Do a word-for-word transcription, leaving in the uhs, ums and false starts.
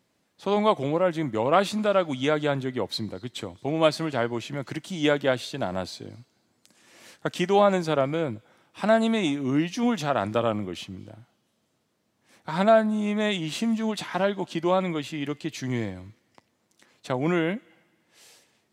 소돔과 고모라를 지금 멸하신다라고 이야기한 적이 없습니다. 그렇죠? 본문 말씀을 잘 보시면 그렇게 이야기하시진 않았어요. 그러니까 기도하는 사람은 하나님의 의중을 잘 안다라는 것입니다. 하나님의 이 심중을 잘 알고 기도하는 것이 이렇게 중요해요. 자, 오늘